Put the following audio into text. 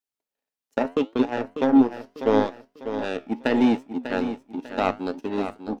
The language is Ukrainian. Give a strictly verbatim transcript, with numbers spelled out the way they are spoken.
Це суть полягає в тому, що італійський штаб на чолі